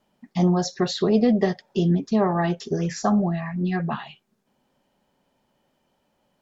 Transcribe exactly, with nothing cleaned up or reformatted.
and was persuaded that a meteorite lay somewhere nearby.